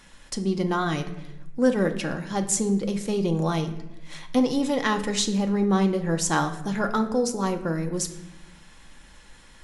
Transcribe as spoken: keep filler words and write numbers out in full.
to be denied. Literature had seemed a fading light, and even after she had reminded herself that her uncle's library was